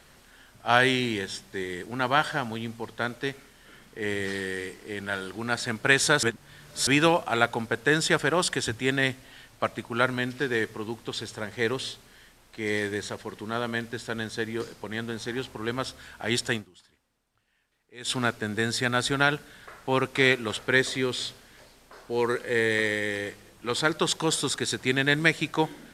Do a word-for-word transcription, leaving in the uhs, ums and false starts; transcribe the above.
Hay este, una baja muy importante eh, en algunas empresas debido a la competencia feroz que se tiene particularmente de productos extranjeros que desafortunadamente están en serio, poniendo en serios problemas a esta industria. Es una tendencia nacional porque los precios por eh, los altos costos que se tienen en México